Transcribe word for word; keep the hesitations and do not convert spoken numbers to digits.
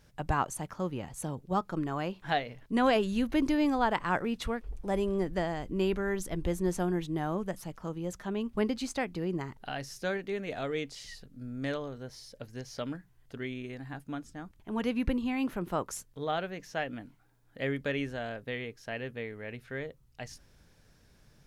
about Cyclovia. So welcome, Noe. Hi. Noe, you've been doing a lot of outreach work, letting the neighbors and business owners know that Cyclovia is coming. When did you start doing that? I started doing the outreach middle of this of this summer, three and a half months now. And what have you been hearing from folks? A lot of excitement. Everybody's uh, very excited, very ready for it. I